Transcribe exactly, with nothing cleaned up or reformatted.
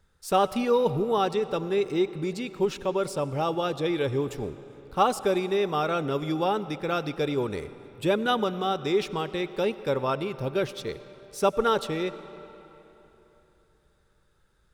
સાથીઓ, હું આજે તમને એક બીજી ખુશખબર સંભળાવવા જઈ રહ્યો છું, ખાસ કરીને મારા નવયુવાન દીકરા દીકરીઓને, જેમના મનમાં દેશ માટે કંઈક કરવાની ધગશ છે, સપના છે.